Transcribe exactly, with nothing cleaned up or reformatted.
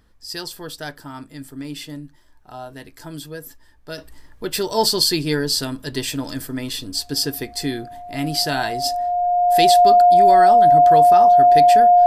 Salesforce dot com information uh, that it comes with. But what you'll also see here is some additional information specific to Annie Tsai's Facebook U R L and her profile, her picture.